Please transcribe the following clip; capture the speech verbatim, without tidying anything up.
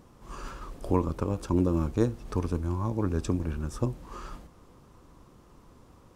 그걸 갖다가 정당하게 도로 조명하고를 내줌으로 인해서